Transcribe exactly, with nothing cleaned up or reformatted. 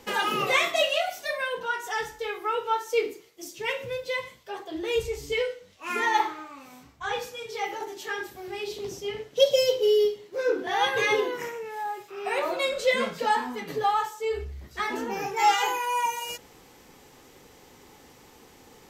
Then they used the robots as their robot suits. The Strength Ninja got the laser suit. The Ice Ninja got the transformation suit. Hee hee hee. And Earth Ninja got the claw suit. And uh,